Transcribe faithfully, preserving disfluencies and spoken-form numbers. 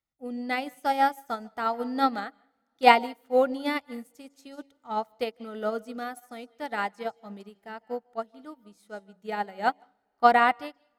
उन्नाइस सय सन्ताउन्नमा California institute of टेक्नोलोजीमा संयुक्त राज्य अमेरिकाको पहिलो विश्वविद्यालय कराटे